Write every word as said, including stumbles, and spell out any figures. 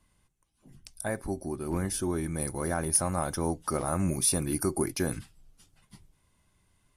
埃普古德温是位于美国亚利桑那州葛兰姆县的一个鬼镇。